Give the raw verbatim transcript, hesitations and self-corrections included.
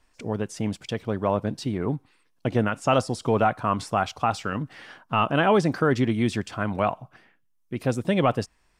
or that seems particularly relevant to you. Again, that's side hustle school dot com slash classroom. Uh, and I always encourage you to use your time well, because the thing about this